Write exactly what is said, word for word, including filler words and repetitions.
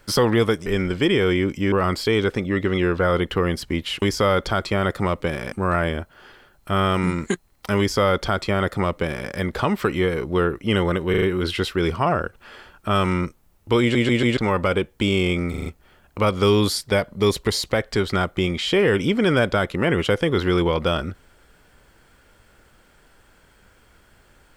So real that in the video, you, you were on stage. I think you were giving your valedictorian speech. We saw Tatiana come up and Mariah. Um, and we saw Tatiana come up and, and comfort you where, you know, when it, it was just really hard. Um, but you, you, you just more about it being about those that those perspectives not being shared, even in that documentary, which I think was really well done.